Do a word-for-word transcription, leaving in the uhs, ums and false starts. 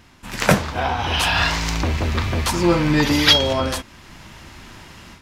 Ah, this is what medieval on it.